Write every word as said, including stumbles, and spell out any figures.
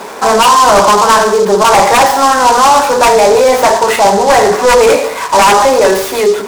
Vraiment, euh, quand on arrivait devant la classe, non, non, non, je ne peux pas y aller, elle s'accrochait à nous, elle pleurait. Alors après, il y a aussi euh, toute